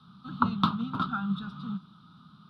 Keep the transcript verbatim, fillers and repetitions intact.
Okay, in the meantime, just in